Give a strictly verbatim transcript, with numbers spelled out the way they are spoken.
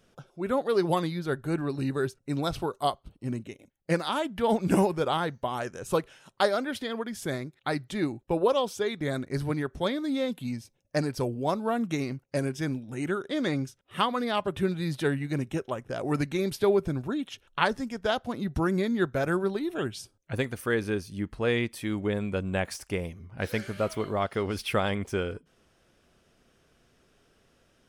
we don't really want to use our good relievers unless we're up in a game. And I don't know that I buy this. Like, I understand what he's saying. I do. But what I'll say, Dan, is when you're playing the Yankees and it's a one-run game and it's in later innings, how many opportunities are you going to get like that where the game's still within reach? I think at that point you bring in your better relievers. I think the phrase is you play to win the next game. I think that that's what Rocco was trying to